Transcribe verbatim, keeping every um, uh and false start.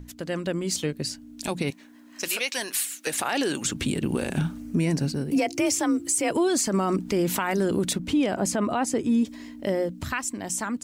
efter dem, der mislykkes. Okay. Så det er virkelig en fejlede utopier, du er mere interesseret i? Ja, det som ser ud som om det er fejlede utopier, og som også i øh, pressen er samt